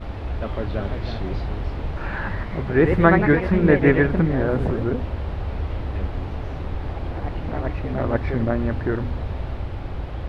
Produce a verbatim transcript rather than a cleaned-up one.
Yapacağım bir şey. Abi resmen götümle devirdim ya sizi. Bak şimdi, bak şimdi ben yapıyorum.